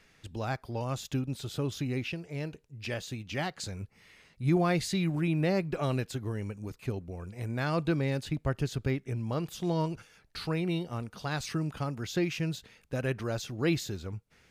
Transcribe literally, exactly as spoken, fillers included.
Black Law Students Association, and Jesse Jackson, U I C reneged on its agreement with Kilborn and now demands he participate in months-long training on classroom conversations that address racism